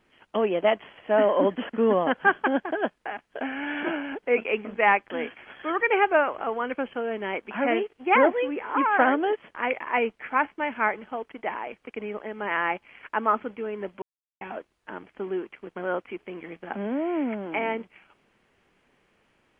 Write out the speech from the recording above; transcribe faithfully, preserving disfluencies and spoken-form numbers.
Oh, yeah, that's so old school. Exactly. But we're going to have a, a wonderful show tonight because, are we? Yes, really? we are. You promise? I, I cross my heart and hope to die, stick a needle in my eye. I'm also doing the Boy Scout um, salute with my little two fingers up. Mm. And